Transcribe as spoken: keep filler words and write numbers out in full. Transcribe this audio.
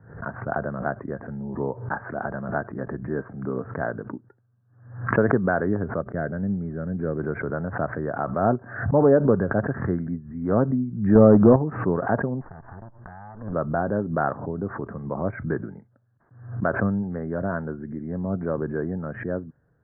اصل عدم قطعیت نور و اصل عدم قطعیت جسم درست کرده بود. چرا که برای حساب کردن میزان جابجا شدن صفحه اول ما باید با دقت خیلی زیادی جایگاه و سرعت اون صفحه و بعد از برخورد فوتون باهاش بدونیم. و چون معیار اندازه‌گیری ما جابجایی ناشی از